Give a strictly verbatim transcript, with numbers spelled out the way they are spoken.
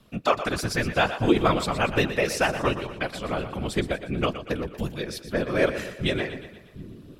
Top trescientos sesenta, hoy vamos a hablar de desarrollo personal, como siempre, no te lo puedes perder. Viene